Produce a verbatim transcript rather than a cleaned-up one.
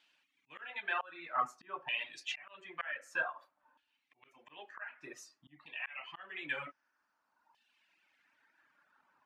Learning a melody on steel pan is challenging by itself, but with a little practice, you can add a harmony note